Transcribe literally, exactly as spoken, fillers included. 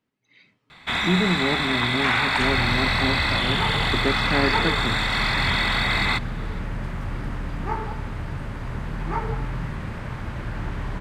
Even Walton and Moore had more than one horsepower, the best carried quickly.